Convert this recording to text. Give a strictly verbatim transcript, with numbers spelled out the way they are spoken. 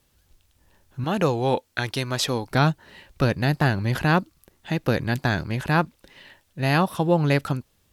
窓を開けましょうかเปิดหน้าต่างไหมครับให้เปิดหน้าต่างไหมครับแล้วเขาวงเล็บค